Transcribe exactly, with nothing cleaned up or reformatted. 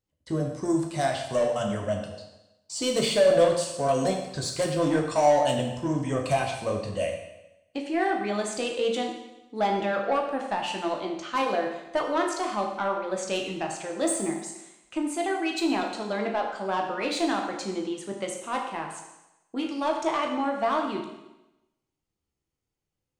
to improve cash flow on your rentals. See the show notes for a link to schedule your call and improve your cash flow today. If you're a real estate agent, lender, or professional in Tyler that wants to help our real estate investor listeners, consider reaching out to learn about collaboration opportunities with this podcast. We'd love to add more value